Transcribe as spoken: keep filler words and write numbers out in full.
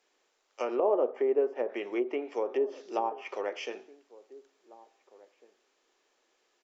A lot of traders have been waiting for this large correction.